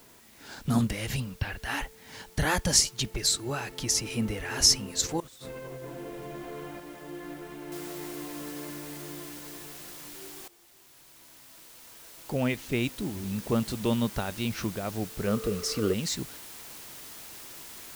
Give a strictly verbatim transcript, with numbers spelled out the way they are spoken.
Não devem tardar. Trata-se de pessoa que se renderá sem esforço. Com efeito, enquanto Dona Otávia enxugava o pranto em silêncio,